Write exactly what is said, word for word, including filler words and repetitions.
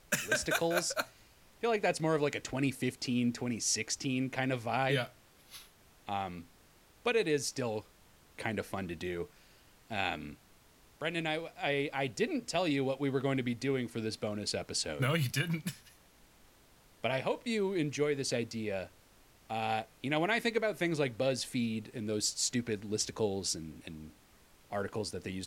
listicles. I feel like that's more of like a twenty fifteen, twenty sixteen kind of vibe. Yeah. Um, but it is still kind of fun to do. Um, Brendan, I, I, I didn't tell you what we were going to be doing for this bonus episode. No, you didn't. But I hope you enjoy this idea. Uh, you know, when I think about things like BuzzFeed and those stupid listicles and, and articles that they use